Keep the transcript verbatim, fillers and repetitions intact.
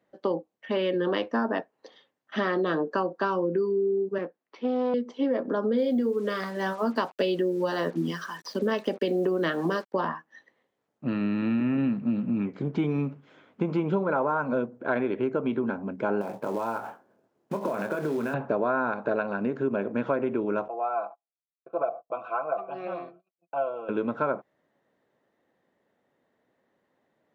ตก trend หรือไม่ก็แบบหาหนังเก่า ๆ ดูแบบที่ ที่แบบเราไม่ได้ดูนานแล้วก็กลับไปดู อะไรแบบเนี้ยค่ะ ส่วนมากจะเป็นดูหนังมากกว่า อืม อืม ๆ จริง ๆ จริง ๆ ช่วงเวลาว่าง เออ งานอดิเรกพี่ก็มีดูหนังเหมือนกันแหละ แต่ว่าเมื่อก่อนน่ะก็ดูนะ แต่ว่า แต่หลัง ๆ นี่คือเหมือนกับไม่ค่อยได้ดูแล้ว เพราะว่า ก็แบบบางครั้งแบบ ทำงาน เออ หรือมันก็แบบ